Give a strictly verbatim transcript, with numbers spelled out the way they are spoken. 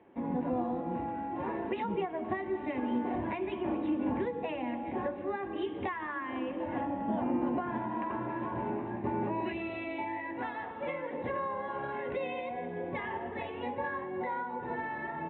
The world. We hope you have a pleasant journey, and thank you for choosing Goose Air, the fluffy skies. We're off to Jordan, stop playing us so loud.